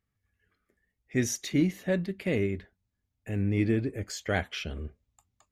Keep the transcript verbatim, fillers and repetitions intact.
His teeth had decayed and needed extraction.